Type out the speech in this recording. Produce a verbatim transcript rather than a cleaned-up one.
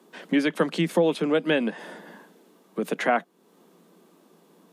Music from Keith Fullerton Whitman with the track